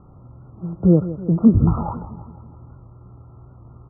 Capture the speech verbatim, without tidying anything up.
Сбер, иди нахуй.